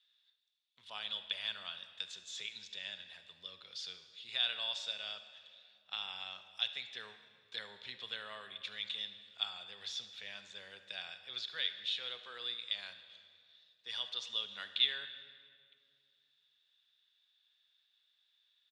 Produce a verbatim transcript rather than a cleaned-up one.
vinyl banner on it that said Satan's Den and had the logo. So he had it all set up. Uh, I think there there were people there already drinking. Uh, there were some fans there. That it was great. We showed up early and they helped us load in our gear.